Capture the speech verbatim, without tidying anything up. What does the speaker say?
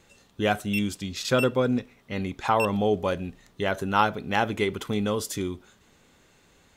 You have to use the shutter button and the power mode button. You have to nav navigate between those two.